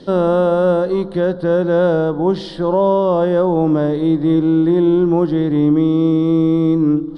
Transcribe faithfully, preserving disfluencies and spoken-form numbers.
الملائكة لا بشرى يومئذ للمجرمين